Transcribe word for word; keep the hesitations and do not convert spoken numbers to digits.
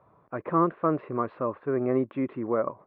I can't fancy myself doing any duty well.